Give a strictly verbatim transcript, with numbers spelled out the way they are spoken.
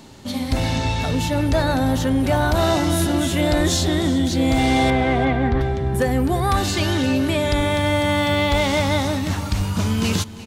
好想大声告诉全世界，在我心里面。